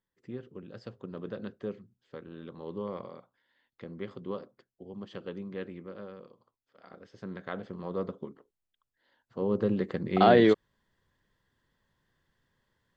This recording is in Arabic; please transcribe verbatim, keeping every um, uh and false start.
كتير، وللأسف كنا بدأنا الترم فالموضوع كان بياخد وقت وهم شغالين جري بقى، على أساس إنك عارف الموضوع ده كله. فهو ده اللي كان إيه. ايوه.